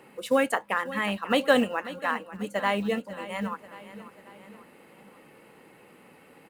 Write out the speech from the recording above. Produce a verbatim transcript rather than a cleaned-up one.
ช่วยจัดการให้ค่ะไม่เกินหนึ่งวันทำการคุณพี่จะได้เรื่องตรงนี้แน่นอน